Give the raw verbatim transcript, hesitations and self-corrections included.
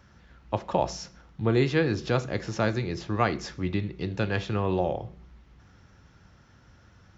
of course Malaysia is just exercising its rights within international law